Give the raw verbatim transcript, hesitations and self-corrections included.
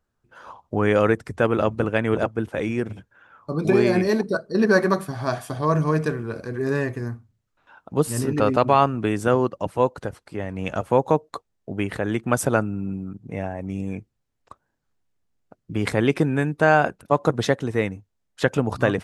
وقريت كتاب الاب الغني والاب الفقير. طب انت ايه يعني، ايه اللي بتا... ايه اللي بيعجبك في ح- في حوار هواية ال- القراية كده؟ يعني وبص، ايه اللي انت بي... طبعا بيزود افاق تفك يعني افاقك، وبيخليك مثلا يعني بيخليك ان انت تفكر بشكل تاني، بشكل اه. مختلف.